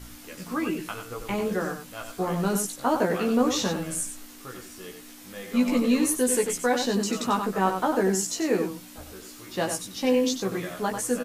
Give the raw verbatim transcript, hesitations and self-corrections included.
grief, anger, or most other emotions. You can use this expression to talk about others too. Just change the reflexive